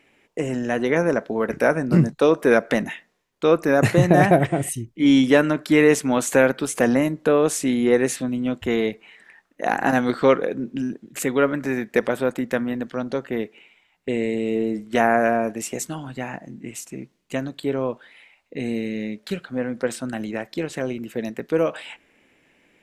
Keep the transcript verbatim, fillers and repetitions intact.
En la llegada de la pubertad en donde todo te da pena. Todo te da pena Sí. y ya no quieres mostrar tus talentos y eres un niño que a, a lo mejor, eh, l- seguramente te te pasó a ti también de pronto que eh, ya decías, no, ya, este, ya no quiero, eh, quiero cambiar mi personalidad, quiero ser alguien diferente, pero